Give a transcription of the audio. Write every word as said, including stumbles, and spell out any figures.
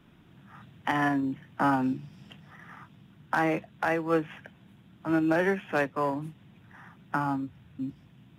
and um, I I was on a motorcycle um,